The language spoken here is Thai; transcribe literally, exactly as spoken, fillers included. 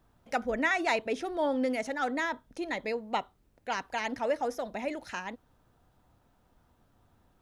กับหัวหน้าใหญ่ไปชั่วโมงนึงเนี่ยฉันเอาหน้าที่ไหนไปแบบกราบกรานเขาให้เขาส่งไปให้ลูกค้า